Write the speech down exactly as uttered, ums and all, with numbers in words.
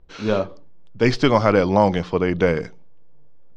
Yeah. They still gonna have that longing for their dad.